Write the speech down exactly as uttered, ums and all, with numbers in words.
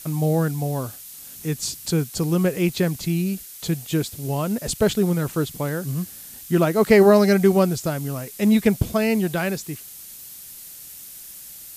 more and more. It's to, to limit H M T to just one, especially when they're a first player. Mm-hmm. You're like, okay, we're only going to do one this time. You're like, and you can plan your dynasty.